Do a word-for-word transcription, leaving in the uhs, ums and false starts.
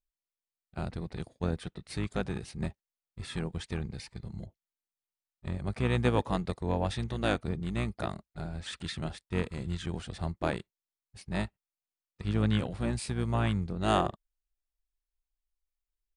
あということで、ここでちょっと追加でですね、収録してるんですけども、えーまあ、ケイレン・デボ監督はワシントン大学でにねんかん指揮しまして、にじゅうごしょうさんぱいですね。非常にオフェンシブマインドな